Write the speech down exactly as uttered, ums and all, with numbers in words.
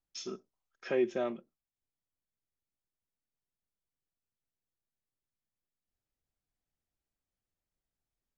是可以这样的。